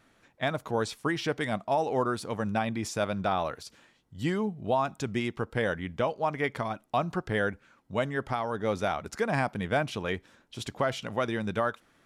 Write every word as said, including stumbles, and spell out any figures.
And of course, free shipping on all orders over ninety-seven dollars. You want to be prepared. You don't want to get caught unprepared when your power goes out. It's going to happen eventually. It's just a question of whether you're in the dark